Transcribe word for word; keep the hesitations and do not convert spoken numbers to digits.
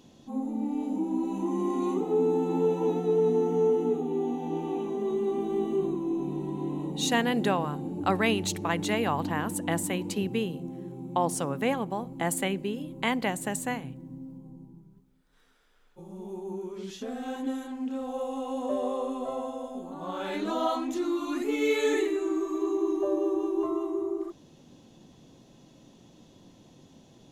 Shenandoah, arranged by J. Althouse, S A T B. Also available, S A B and S S A. Oh, Shenandoah, I long to hear you.